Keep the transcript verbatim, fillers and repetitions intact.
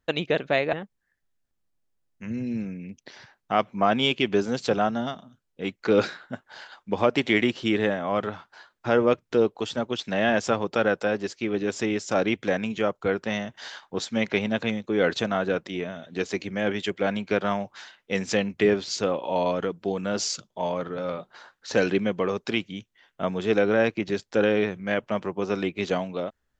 तो नहीं कर पाएगा। हम्म। आप मानिए कि बिजनेस चलाना एक बहुत ही टेढ़ी खीर है, और हर वक्त कुछ ना कुछ नया ऐसा होता रहता है जिसकी वजह से ये सारी प्लानिंग जो आप करते हैं उसमें कहीं ना कहीं कोई अड़चन आ जाती है। जैसे कि मैं अभी जो प्लानिंग कर रहा हूँ, इंसेंटिव्स और बोनस और सैलरी में बढ़ोतरी की, अ, मुझे लग रहा है कि जिस तरह मैं अपना प्रपोजल लेके जाऊंगा